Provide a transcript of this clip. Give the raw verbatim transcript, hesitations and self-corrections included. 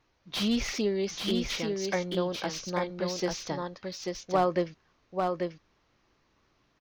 G-series agents are known as non-persistent, while the while the